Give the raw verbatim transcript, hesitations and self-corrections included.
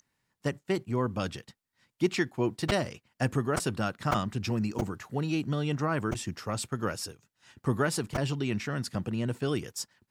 that fit your budget. Get your quote today at Progressive dot com to join the over twenty-eight million drivers who trust Progressive. Progressive Casualty Insurance Company and Affiliates.